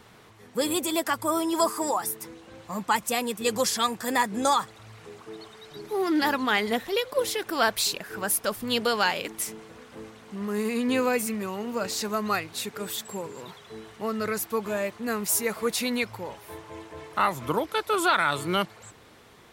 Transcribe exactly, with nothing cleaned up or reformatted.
Вы видели, какой у него хвост? Он потянет лягушонка на дно. У нормальных лягушек вообще хвостов не бывает. Мы не возьмем вашего мальчика в школу. Он распугает нам всех учеников. А вдруг это заразно?